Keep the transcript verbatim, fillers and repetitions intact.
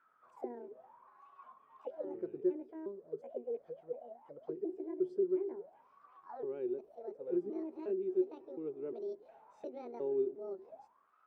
So, look at the dip. I can get a picture of it. Gonna play it. There's Sid Randolph. All right, let's. And he's a tour of remedy. Sid Randolph will